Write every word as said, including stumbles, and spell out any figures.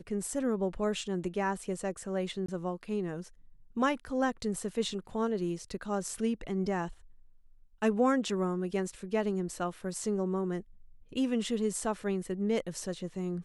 a considerable portion of the gaseous exhalations of volcanoes might collect in sufficient quantities to cause sleep and death. I warned Jerome against forgetting himself for a single moment, even should his sufferings admit of such a thing.